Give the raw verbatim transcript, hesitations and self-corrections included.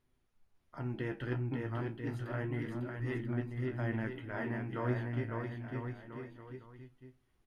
An der dritten Hand ist eine Lampe mit einer kleinen Leuchte.